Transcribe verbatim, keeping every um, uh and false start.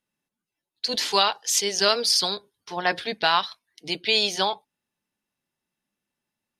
Toutefois, ces hommes sont, pour la plupart, des paysans